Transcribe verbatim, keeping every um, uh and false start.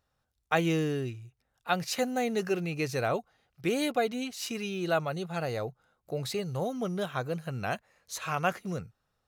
आयै! आं चेन्नाई नोगोरनि गेजेराव बेबायदि सिरि लामानि भारायाव गंसे न' मोन्नो हागोन होन्ना सानाखैमोन!